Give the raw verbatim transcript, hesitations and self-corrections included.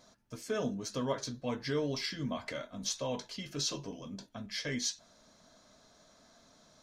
The film was directed by Joel Schumacher and starred Kiefer Sutherland and Chase.